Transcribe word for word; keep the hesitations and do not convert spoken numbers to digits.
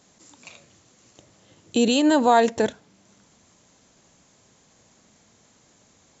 ирина вальтер